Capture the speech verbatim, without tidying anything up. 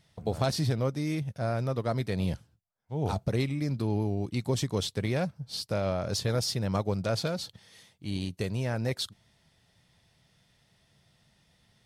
Αποφάσισε ότι α, να το κάνει ταινία. Oh. Απρίλιο του είκοσι είκοσι τρία στα, σε ένα σινεμά κοντά σας η ταινία Next